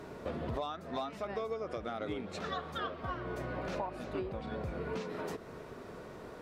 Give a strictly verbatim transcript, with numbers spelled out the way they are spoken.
Van, van szakdolgozatod? Ne arra nincs. Faszti.